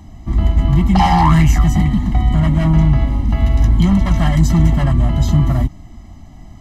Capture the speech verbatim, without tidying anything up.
Bitin kami guys kasi talagang yung pagkain sulit talaga, tapos yung price.